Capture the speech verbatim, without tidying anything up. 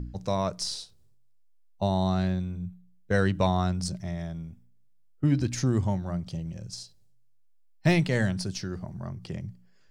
thoughts on Barry Bonds and who the true home run king is. Hank Aaron's a true home run king.